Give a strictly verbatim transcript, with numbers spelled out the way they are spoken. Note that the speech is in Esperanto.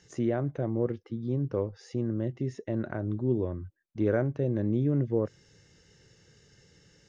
Scianta mortiginto sin metis en angulon, dirante neniun vorton.